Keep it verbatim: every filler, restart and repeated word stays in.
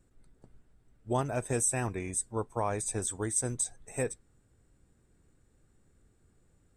One of his soundies reprised his recent hit